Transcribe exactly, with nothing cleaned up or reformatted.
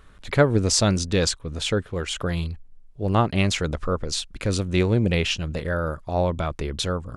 To cover the sun's disk with a circular screen will not answer the purpose because of the illumination of the air all about the observer.